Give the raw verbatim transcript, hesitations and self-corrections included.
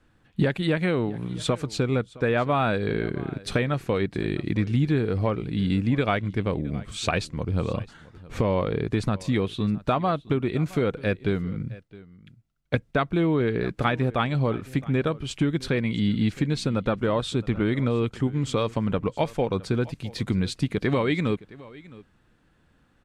Jeg, jeg kan jo så fortælle, at da jeg var øh, træner for et, et elitehold i eliterækken, det var uge seksten, må det have været, for øh, det er snart ti år siden, der var, blev det indført, at, øh, at der blev øh, det her drengehold fik netop styrketræning i, i fitnesscenter. Der blev også, det blev ikke noget klubben sørgede for, men der blev opfordret til, at de gik til gymnastik, og det var jo ikke noget...